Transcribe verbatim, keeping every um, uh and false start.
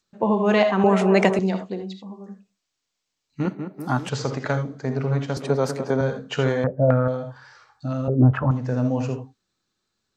pohovore a môžu negatívne ovplyvniť pohovor. Mm-hmm. A čo sa týka tej druhej časti otázky, teda, čo je, uh, uh, na čo oni teda môžu